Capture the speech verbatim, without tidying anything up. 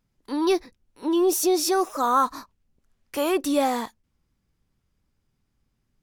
您您行行好，给点。